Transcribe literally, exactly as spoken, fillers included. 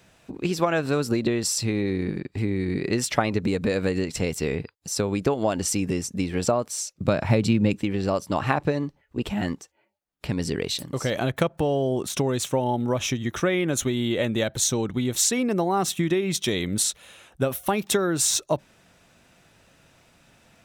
he's one of those leaders who who is trying to be a bit of a dictator. So we don't want to see this, these results. But how do you make these results not happen? We can't. Commiserations. Okay, and a couple stories from Russia, Ukraine as we end the episode. We have seen in the last few days, James, that fighters up